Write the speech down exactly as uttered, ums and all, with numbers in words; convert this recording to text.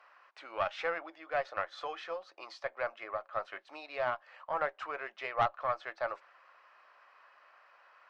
to uh, share it with you guys on our socials, Instagram, J-Rod Concerts Media, on our Twitter, J-Rod Concerts, and of